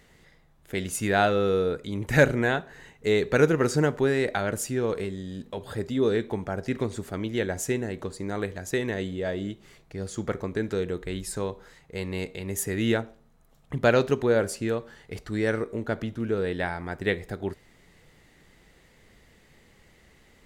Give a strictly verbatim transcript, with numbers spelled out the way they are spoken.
felicidad interna. Eh, para otra persona puede haber sido el objetivo de compartir con su familia la cena y cocinarles la cena, y ahí quedó súper contento de lo que hizo en, en ese día. Y para otro puede haber sido estudiar un capítulo de la materia que está cursando.